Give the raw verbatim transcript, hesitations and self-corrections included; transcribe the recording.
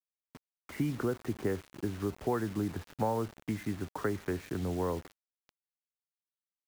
T. glypticus is reportedly the smallest species of crayfish in the world.